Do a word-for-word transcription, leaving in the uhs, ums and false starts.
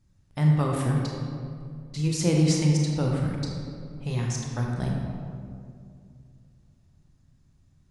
And Beaufort? Do you say these things to Beaufort? He asked abruptly.